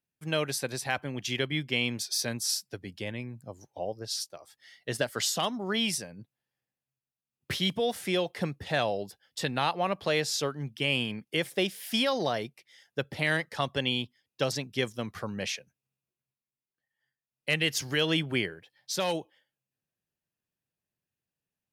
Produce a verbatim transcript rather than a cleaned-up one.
noticed that has happened with G W games since the beginning of all this stuff is that for some reason, people feel compelled to not want to play a certain game if they feel like the parent company doesn't give them permission. And it's really weird. So